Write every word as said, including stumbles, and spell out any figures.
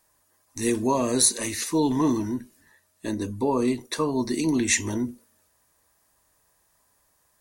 There was a full moon, and the boy told the Englishman